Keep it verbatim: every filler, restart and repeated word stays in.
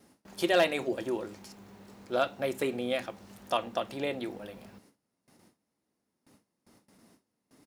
คิดอะไรในหัวอยู่แล้วในซีนนี้ครับตอนตอนที่เล่นอยู่อะไรเงี้ย